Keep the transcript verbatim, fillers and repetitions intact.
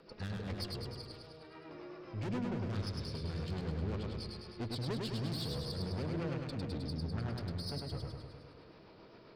and exports. Given the vastness of Nigerian waters, its rich resource and regular activities in the maritime sector,